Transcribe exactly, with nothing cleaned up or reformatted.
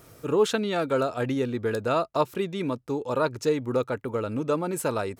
ರೋಶನಿಯಾಗಳ ಅಡಿಯಲ್ಲಿ ಬೆಳೆದ ಅಫ್ರಿದಿ ಮತ್ತು ಒರಾಕ್ಜೈ ಬುಡಕಟ್ಟುಗಳನ್ನು ದಮನಿಸಲಾಯಿತು.